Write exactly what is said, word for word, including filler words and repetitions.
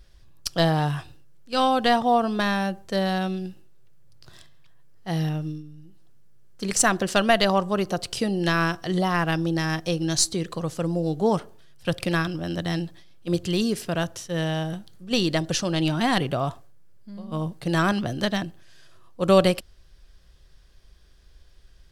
Uh, ja, det har med um, um, till exempel för mig det har varit att kunna lära mina egna styrkor och förmågor för att kunna använda den i mitt liv för att uh, bli den personen jag är idag mm. och kunna använda den. Och då det